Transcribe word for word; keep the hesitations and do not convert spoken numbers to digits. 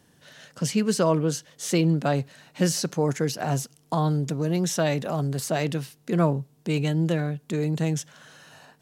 because he was always seen by his supporters as on the winning side, on the side of, you know, being in there, doing things.